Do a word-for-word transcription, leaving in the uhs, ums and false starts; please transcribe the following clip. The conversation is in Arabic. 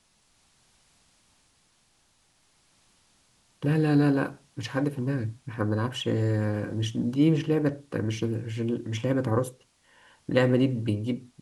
لا لا لا لا، مش حد في دماغك، احنا ما بنلعبش. مش دي مش لعبة، مش مش, مش لعبة عروستي. اللعبة دي بنجيب